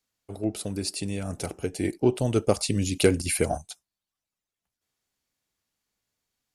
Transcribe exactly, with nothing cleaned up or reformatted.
Plusieurs groupes sont destinés à interpréter autant de parties musicales différentes.